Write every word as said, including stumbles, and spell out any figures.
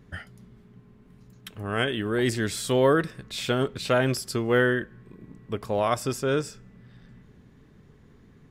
All right, you raise your sword. It sh shines to where the Colossus is.